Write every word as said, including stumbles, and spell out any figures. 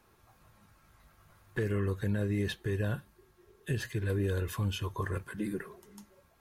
Pero lo que nadie espera es que la vida de Alfonso corra peligro.